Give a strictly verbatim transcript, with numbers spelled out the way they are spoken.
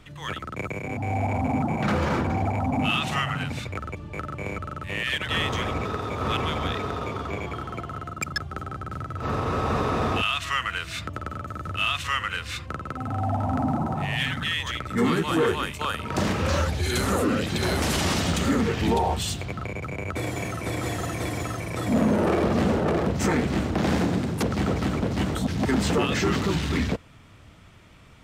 Reporting. Affirmative. Engaging. On my way. Affirmative. Affirmative. Engaging. Unit ready. Flying. Unit lost. Training. Construction complete.